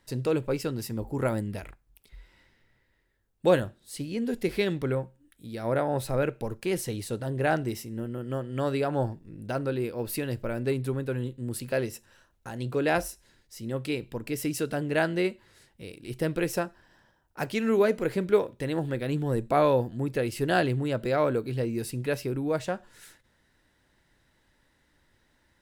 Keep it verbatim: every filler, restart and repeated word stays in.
en todos los países donde se me ocurra vender. Bueno, siguiendo este ejemplo, y ahora vamos a ver por qué se hizo tan grande, si no, no, no, no digamos dándole opciones para vender instrumentos musicales a Nicolás, sino que por qué se hizo tan grande eh, esta empresa. Aquí en Uruguay, por ejemplo, tenemos mecanismos de pago muy tradicionales, muy apegados a lo que es la idiosincrasia uruguaya.